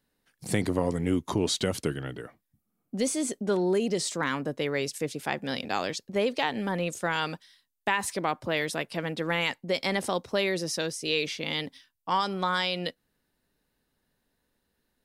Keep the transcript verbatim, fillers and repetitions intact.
think of all the new cool stuff they're going to do. This is the latest round that they raised fifty-five million dollars. They've gotten money from basketball players like Kevin Durant, the N F L Players Association, online